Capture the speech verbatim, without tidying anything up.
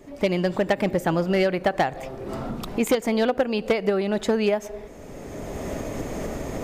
teniendo en cuenta que empezamos media horita tarde. Y si el Señor lo permite, de hoy en ocho días